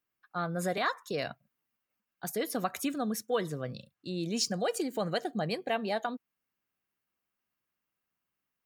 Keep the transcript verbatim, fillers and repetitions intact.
а на зарядке остается в активном использовании. И лично мой телефон в этот момент прям я там